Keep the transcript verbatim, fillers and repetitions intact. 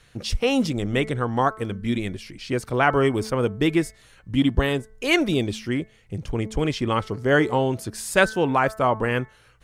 and changing and making her mark in the beauty industry. She has collaborated with some of the biggest beauty brands in the industry. In twenty twenty, she launched her very own successful lifestyle brand